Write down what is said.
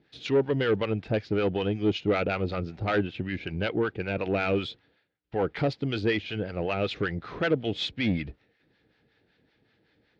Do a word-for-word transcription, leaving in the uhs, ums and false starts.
Zorba Mayor button text available in English throughout Amazon's entire distribution network, and that allows for customization and allows for incredible speed.